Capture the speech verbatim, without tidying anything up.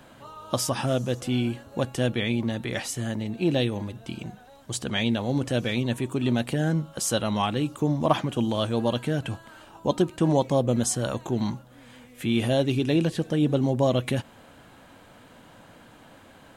الصحابة والتابعين بإحسان إلى يوم الدين. مستمعين ومتابعين في كل مكان، السلام عليكم ورحمة الله وبركاته، وطبتم وطاب مساءكم في هذه الليلة الطيبة المباركة